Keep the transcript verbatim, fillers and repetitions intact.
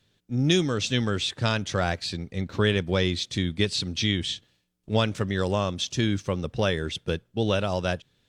numerous, numerous contracts and, and creative ways to get some juice, one from your alums, two from the players, but we'll let all that